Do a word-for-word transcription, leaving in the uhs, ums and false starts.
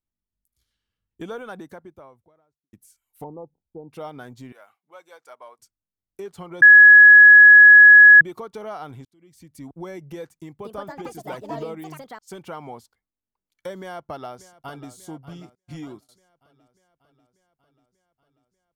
Ilorin na the capital of Kwara State for north central Nigeria, wey get about eight hundred. Be a cultural and historic city where get important, important places, places like Ilorin, Ilorin Central, Central Mosque, Emir Palace, and the Sobi Hills.